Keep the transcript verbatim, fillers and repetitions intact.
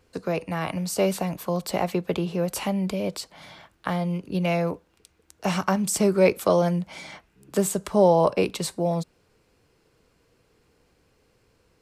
a great night, and I'm so thankful to everybody who attended, and, you know, I'm so grateful, and the support, it just warms